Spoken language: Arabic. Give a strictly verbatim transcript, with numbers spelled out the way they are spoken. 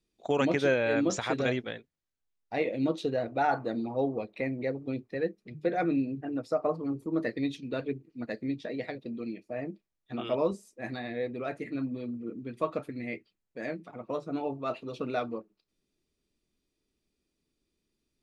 كوره الماتش كده الماتش مساحات ده غريبه يعني. اي الماتش ده بعد ما هو كان جاب الجون التالت، الفرقه من نفسها خلاص المفروض ما تعتمدش مدرب، ما تعتمدش اي حاجه في الدنيا، فاهم؟ احنا امم. خلاص، احنا دلوقتي احنا ب- ب- بنفكر في النهائي، فاهم؟ فاحنا خلاص هنقف بقى ال حداشر لاعب بره.